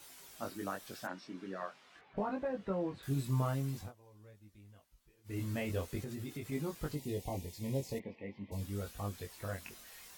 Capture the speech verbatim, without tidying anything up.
as we like to fancy we are. What about those whose minds have already been up, been made up? Because if you, if you look particularly at politics, I mean, let's take as case in point U S politics currently.